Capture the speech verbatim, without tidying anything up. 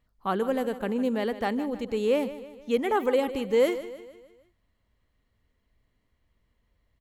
அலுவலக கணினி மேல தண்ணி ஊத்திட்டயே, என்னடா விளையாட்டு இது?